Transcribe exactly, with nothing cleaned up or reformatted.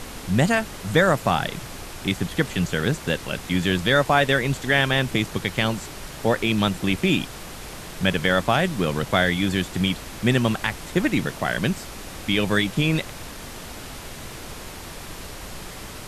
Meta Verified, a subscription service that lets users verify their Instagram and Facebook accounts for a monthly fee. Meta Verified will require users to meet minimum activity requirements, be over eighteen,